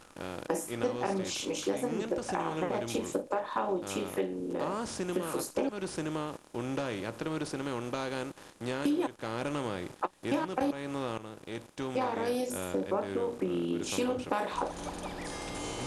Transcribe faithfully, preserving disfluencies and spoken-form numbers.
بس تبقى مش مش لازم تبقى تشيل في الطرحة وتشيل في ആ സിനിമ അത്തരമൊരു സിനിമ ഉണ്ടായി അത്തരമൊരു സിനിമ ഉണ്ടാകാൻ ഞാൻ ഒരു കാരണമായി എന്ന് പറയുന്നതാണ് ഏറ്റവും വലിയ എൻ്റെ ഒരു സന്തോഷം.